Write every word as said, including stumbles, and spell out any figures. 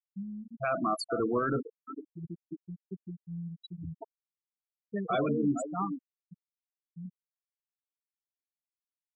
Patmos for the word of I would